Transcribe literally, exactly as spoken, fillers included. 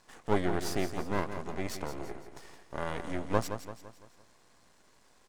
before you receive the mark of the beast on you. Uh, you must